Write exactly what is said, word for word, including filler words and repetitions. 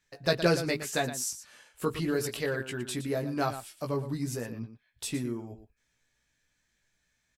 that does make sense for Peter as a character to be enough of a reason to